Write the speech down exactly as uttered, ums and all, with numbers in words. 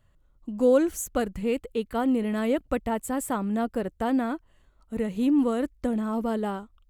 Golf स्पर्धेत एका निर्णायक पटाचा सामना करताना रहीमवर तणाव आला.